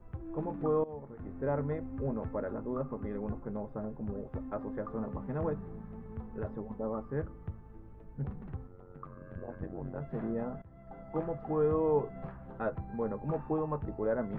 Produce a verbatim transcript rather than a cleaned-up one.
¿Cómo puedo registrarme? Uno, para las dudas, porque hay algunos que no saben cómo asociarse a una página web. La segunda va a ser la segunda sería ¿cómo puedo a, bueno, cómo puedo matricular a mi